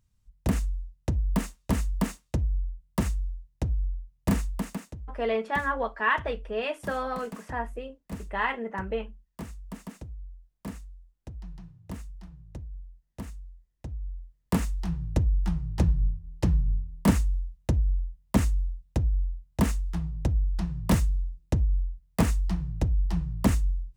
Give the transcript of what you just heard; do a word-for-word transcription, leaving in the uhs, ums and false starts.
Que le echan aguacate y queso y cosas así, y carne también.